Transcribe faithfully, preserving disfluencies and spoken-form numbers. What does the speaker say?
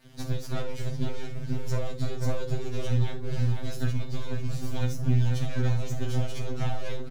Jesteś z nami, świetnymi, cała to całe to wydarzenie. Jesteśmy tu, z Państwem, życie, radość, pierwszością, dalej.